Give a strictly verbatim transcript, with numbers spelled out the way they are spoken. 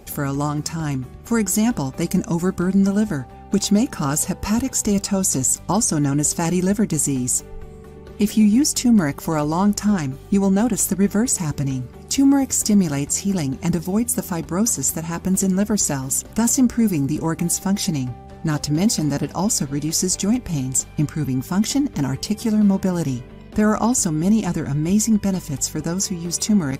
for a long time. For example, they can overburden the liver, which may cause hepatic steatosis, also known as fatty liver disease. If you use turmeric for a long time, you will notice the reverse happening. Turmeric stimulates healing and avoids the fibrosis that happens in liver cells, thus improving the organ's functioning. Not to mention that it also reduces joint pains, improving function and articular mobility. There are also many other amazing benefits for those who use turmeric